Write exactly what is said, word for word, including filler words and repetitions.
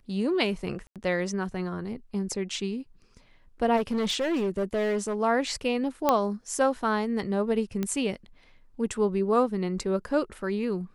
"You may think that there is nothing on it," answered she, "but I can assure you that there is a large skein of wool, so fine that nobody can see it, which will be woven into a coat for you."